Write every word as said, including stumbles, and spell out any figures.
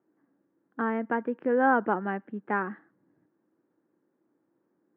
I am particular about my Pita